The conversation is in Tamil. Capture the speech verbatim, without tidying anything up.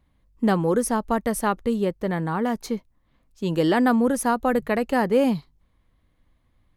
நம்மூரு சாப்பாட்ட சாப்ட்டு எத்தன நாளாச்சு... இங்கெல்லாம் நம்மூரு சாப்பாடு கெடைக்காதே...